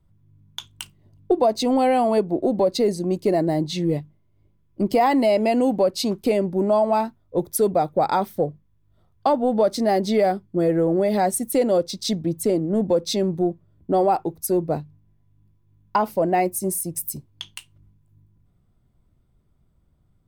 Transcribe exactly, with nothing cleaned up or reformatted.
Ụbọchị Nnwereonwe bụ ụbọchị ezumike na Naịjirịa, nke a na-eme n'ụbọchị nke mbụ n'ọnwa Ọktoba kwa afọ. Ọ bụ ụbọchị Naịjirịa nwere onwe ha site n'ọchịchị Britain n'ụbọchị mbụ n'ọnwa Ọktoba, afọ nineteen sixty.